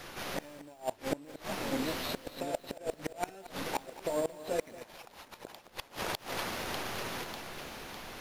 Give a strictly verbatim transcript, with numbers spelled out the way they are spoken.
And uh, when this, when this setup dries, I'll start on second.